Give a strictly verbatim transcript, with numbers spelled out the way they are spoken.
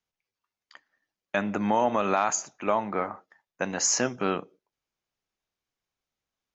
And the murmur lasted longer than a simple